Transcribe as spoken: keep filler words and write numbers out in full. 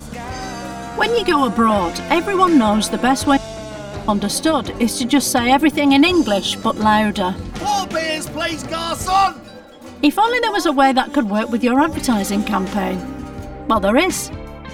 When you go abroad, everyone knows the best way understood is to just say everything in English but louder. Four beers, please, garçon! If only there was a way that could work with your advertising campaign. Well, there is.